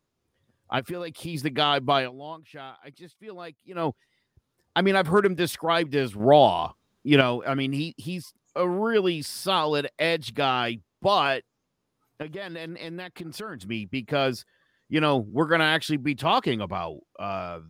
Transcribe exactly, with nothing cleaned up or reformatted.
I feel like he's the guy by a long shot. I just feel like, you know, I mean, I've heard him described as raw. You know, I mean, he he's a really solid edge guy, but again, and, and that concerns me because, you know, we're going to actually be talking about uh,